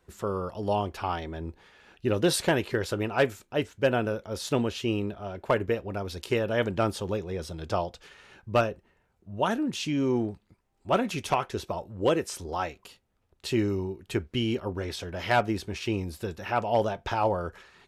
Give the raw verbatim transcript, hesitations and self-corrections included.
for a long time. And, you know, this is kind of curious. I mean, I've, I've been on a, a snow machine uh, quite a bit when I was a kid. I haven't done so lately as an adult, but why don't you, why don't you talk to us about what it's like to, to be a racer, to have these machines, to, to have all that power,